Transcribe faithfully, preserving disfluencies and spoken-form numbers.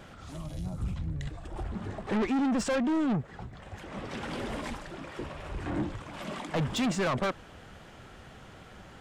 No, they're not eating it. They were eating the sardine! I jinxed it on purpose.